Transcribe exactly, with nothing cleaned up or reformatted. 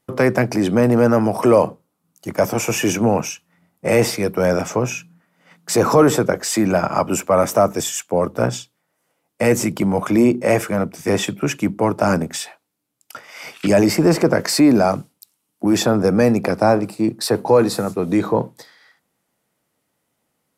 ήταν κλεισμένη με ένα μοχλό και καθώς ο σεισμός έσυγε το έδαφος, ξεχώρισε τα ξύλα από τους παραστάτες της πόρτας. Έτσι και οι μοχλοί έφυγαν από τη θέση τους και η πόρτα άνοιξε. Οι αλυσίδες και τα ξύλα που ήσαν δεμένοι κατάδικοι ξεκόλλησαν από τον τοίχο